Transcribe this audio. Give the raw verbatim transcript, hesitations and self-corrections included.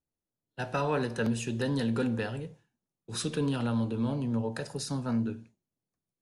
La parole est à Monsieur Daniel Goldberg, pour soutenir l'amendement numéro quatre cent vingt-deux.